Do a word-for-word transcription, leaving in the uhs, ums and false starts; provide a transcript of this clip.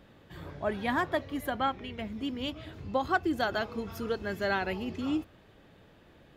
और यहाँ तक कि सबा अपनी मेहंदी में बहुत ही ज़्यादा खूबसूरत नज़र आ रही थी।